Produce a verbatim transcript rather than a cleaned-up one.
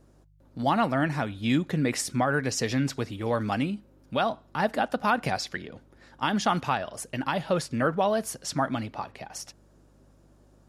Want to learn how you can make smarter decisions with your money? Well, I've got the podcast for you. I'm Sean Pyles, and I host NerdWallet's Smart Money Podcast.